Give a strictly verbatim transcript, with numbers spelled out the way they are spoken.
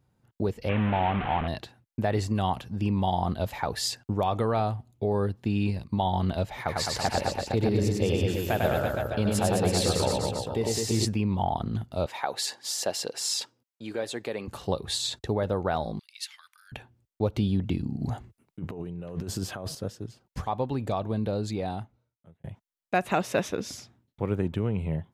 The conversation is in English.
with a mon on it. That is not the mon of House Rhaegarra or the mon of House Tepet. It is a feather inside a circle. This is the mon of House Cessus. You guys are getting close to where the realm is harbored. What do you do? But we know this is House Cessus? Probably Godwyn does, yeah. Okay. That's House Cessus. What are they doing here?